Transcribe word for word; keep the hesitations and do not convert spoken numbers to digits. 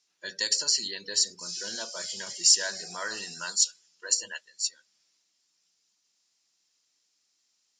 El texto siguiente se encontró en la página oficial de Marilyn Manson. Presten atención.